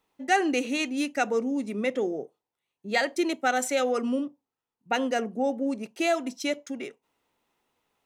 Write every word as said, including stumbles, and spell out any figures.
gal nde heeɗi kabaruuji météo yaltini parasewol mum bangal goobuuji keewɗi cettuɗe